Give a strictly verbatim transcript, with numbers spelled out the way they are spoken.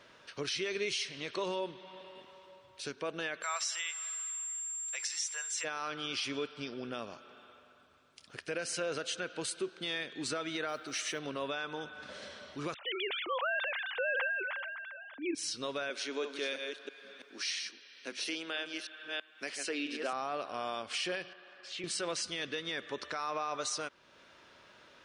Horší je, když někoho přepadne jakási existenciální životní únava, které se začne postupně uzavírat už všemu novému, už vás nic nové v životě už nepřijme, nechce jít dál a vše, s čím se vlastně denně potkává ve svém